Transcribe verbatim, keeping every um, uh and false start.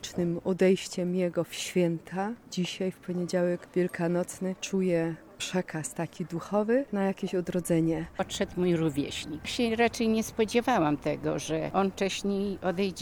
odejściem Jego w święta, dzisiaj w poniedziałek wielkanocny, czuję przekaz taki duchowy na jakieś odrodzenie. Odszedł mój rówieśnik. Się raczej nie spodziewałam tego, że on wcześniej odejdzie